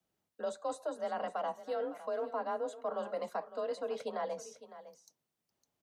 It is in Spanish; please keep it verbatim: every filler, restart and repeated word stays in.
Los costos de la reparación fueron pagados por los benefactores originales.